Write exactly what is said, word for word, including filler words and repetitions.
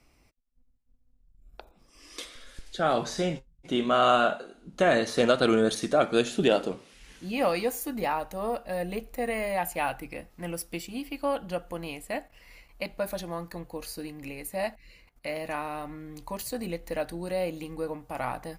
Ciao, senti, ma te sei andata all'università, cosa hai studiato? Io, io ho studiato eh, lettere asiatiche, nello specifico giapponese, e poi facevo anche un corso di inglese. Era un corso di letterature e lingue comparate.